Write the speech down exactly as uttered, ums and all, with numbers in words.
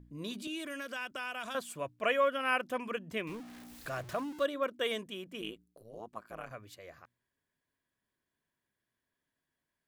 निजीऋणदातारः स्वप्रयोजनार्थं वृद्धिं कथं परिवर्तयन्ति इति कोपकरः विषयः।